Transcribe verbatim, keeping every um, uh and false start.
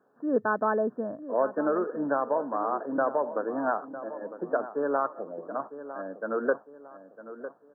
ကြည့်ပါသွားလဲရှင်။အော်ကျွန်တော်တို့အင်တာဘောက်မှာအင်တာဘောက်သတင်းကထိကြဆဲလားခေါ်တယ်နော်။အဲကျွန်တော်လက်ကျွန်တော်လက်